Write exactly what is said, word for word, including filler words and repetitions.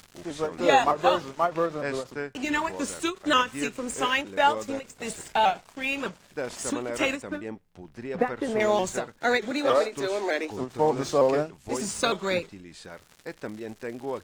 Right yeah. My version, my version of the You know what? The soup Nazi from Seinfeld, he makes this uh, cream of sweet potato soup. That's in there also. All right, what do you want me to do? I'm ready. Fold this all in. This is so great.